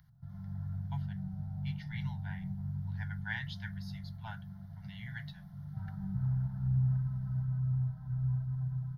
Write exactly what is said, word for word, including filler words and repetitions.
Often, each renal vein will have a branch that receives blood from the ureter.